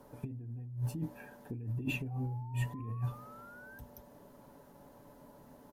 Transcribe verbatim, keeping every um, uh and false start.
est de même type que la déchirure musculaire.